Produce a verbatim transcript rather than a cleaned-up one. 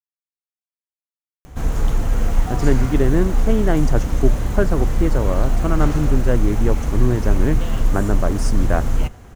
지난 육 일에는 케이 나인 자주폭 폭발사고 피해자와 천안함 생존자 예비역 전우 회장을 만난 바 있습니다.